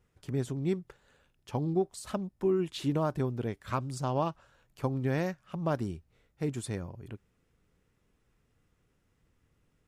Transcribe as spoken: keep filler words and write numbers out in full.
김혜숙님, 전국 산불 진화 대원들의 감사와 격려의 한마디 해주세요. 이렇게